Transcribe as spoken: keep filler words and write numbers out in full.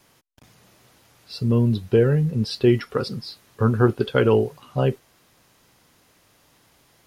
Simone's bearing and stage presence earned her the title High